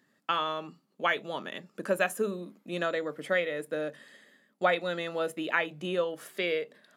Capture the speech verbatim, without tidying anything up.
um, white woman, because that's who, you know, they were portrayed as. The white woman was the ideal fit